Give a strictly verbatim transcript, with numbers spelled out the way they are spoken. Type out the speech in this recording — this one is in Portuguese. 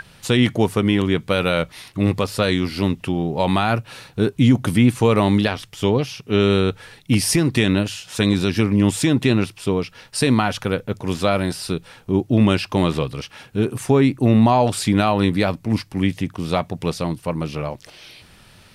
saí com a família para um passeio junto ao mar e o que vi foram milhares de pessoas e centenas, sem exagero nenhum, centenas de pessoas sem máscara a cruzarem-se umas com as outras. Foi um mau sinal enviado pelos políticos à população de forma geral.